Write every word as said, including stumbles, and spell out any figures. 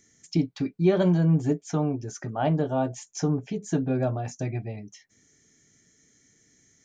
konstituierenden Sitzung des Gemeinderats zum Vizebürgermeister gewählt.